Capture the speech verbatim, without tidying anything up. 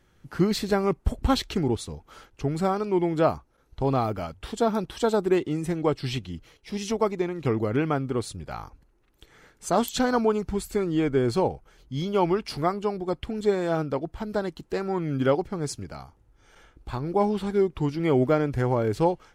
그 시장을 폭파시킴으로써 종사하는 노동자, 더 나아가 투자한 투자자들의 인생과 주식이 휴지 조각이 되는 결과를 만들었습니다. 사우스차이나 모닝포스트는 이에 대해서 이념을 중앙정부가 통제해야 한다고 판단했기 때문이라고 평했습니다. 방과 후 사교육 도중에 오가는 대화에서